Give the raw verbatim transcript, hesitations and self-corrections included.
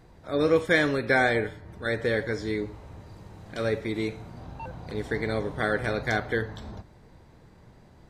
A little family died right there because of you, L A P D, and your freaking overpowered helicopter.